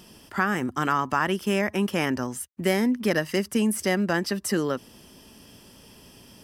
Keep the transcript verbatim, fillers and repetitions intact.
Prime on all body care and candles. Then get a fifteen stem bunch of tulip.